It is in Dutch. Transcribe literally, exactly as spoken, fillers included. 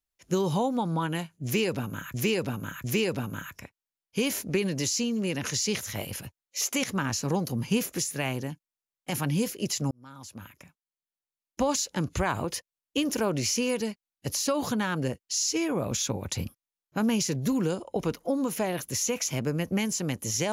wil homomannen weerbaar maken, weerbaar maken, weerbaar maken. H I V binnen de scene weer een gezicht geven. Stigma's rondom H I V bestrijden en van H I V iets normaals maken. Posh en Proud introduceerden het zogenaamde zero sorting, waarmee ze doelen op het onbeveiligde seks hebben met mensen met dezelfde